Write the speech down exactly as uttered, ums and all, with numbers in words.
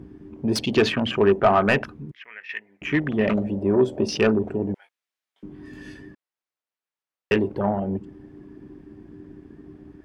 d'explications sur les paramètres. Sur la chaîne YouTube, il y a une vidéo spéciale autour du étant